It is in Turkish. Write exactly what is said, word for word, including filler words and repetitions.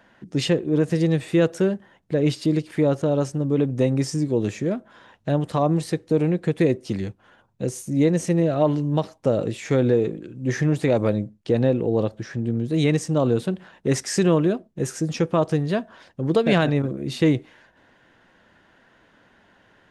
Dışa üreticinin fiyatı ile işçilik fiyatı arasında böyle bir dengesizlik oluşuyor. Yani bu tamir sektörünü kötü etkiliyor. E, s- Yenisini almak da şöyle düşünürsek abi, hani genel olarak düşündüğümüzde yenisini alıyorsun. Eskisi ne oluyor? Eskisini çöpe atınca e, bu da bir hani şey